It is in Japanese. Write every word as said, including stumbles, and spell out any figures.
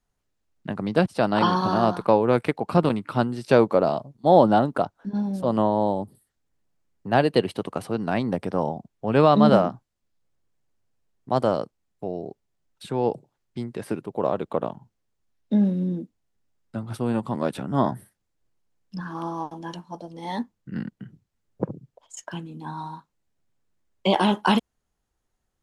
なんか乱しちゃないのかなとあか、俺は結構過度に感じちゃうから、もうなんか、あ、うそん、の、慣れてる人とかそういうのないんだけど、俺はうん。まだ、まだ、こう、多少、ピンってするところあるから、うんうん。なんかそういうの考えちゃうな。ああ、なるほどね。うん。確かにな。え、あ、あれ